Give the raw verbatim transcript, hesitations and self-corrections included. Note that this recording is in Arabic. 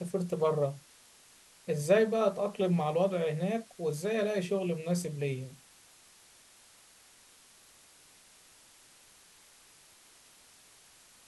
سافرت بره. ازاي بقى اتأقلم مع الوضع هناك وازاي الاقي شغل مناسب ليا؟